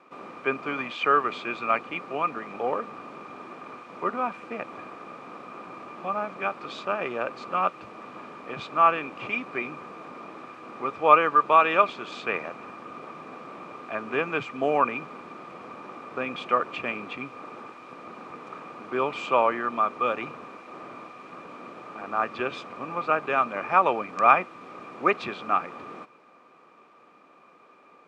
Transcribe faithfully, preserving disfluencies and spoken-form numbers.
been through these services, and I keep wondering, Lord, where do I fit? What I've got to say, it's not, it's not in keeping with what everybody else has said. And then this morning, things start changing. Bill Sawyer, my buddy, and I just, when was I down there? Halloween, right? Witches' night.